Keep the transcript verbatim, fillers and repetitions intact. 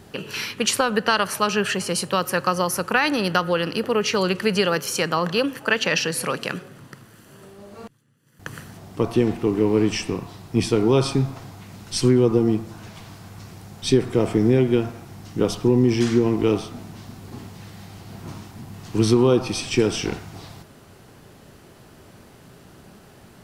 Вячеслав Битаров в сложившейся ситуации оказался крайне недоволен и поручил ликвидировать все долги в кратчайшие сроки. По тем, кто говорит, что не согласен с выводами, Севкафэнерго, Газпром Межрегионгаз, вызывайте сейчас же